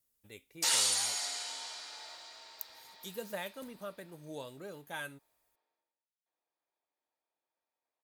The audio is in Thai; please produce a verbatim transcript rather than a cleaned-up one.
เด็กที่โตแล้วอีกกระแสก็มีความเป็นห่วงเรื่องของการ